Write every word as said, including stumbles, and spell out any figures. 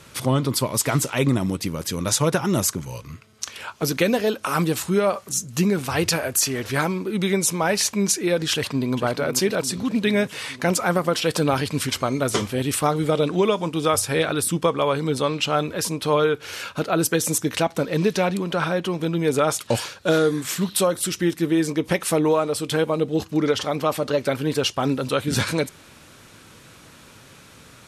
Freund, und zwar aus ganz eigener Motivation. Das ist heute anders geworden. Also generell haben wir früher Dinge weitererzählt. Wir haben übrigens meistens eher die schlechten Dinge weitererzählt als die guten Dinge. Ganz einfach, weil schlechte Nachrichten viel spannender sind. Wenn ich die Frage, wie war dein Urlaub, und du sagst, hey, alles super, blauer Himmel, Sonnenschein, Essen toll, hat alles bestens geklappt, dann endet da die Unterhaltung. Wenn du mir sagst, ähm, Flugzeug zu spät gewesen, Gepäck verloren, das Hotel war eine Bruchbude, der Strand war verdreckt, dann finde ich das spannend, an solche Sachen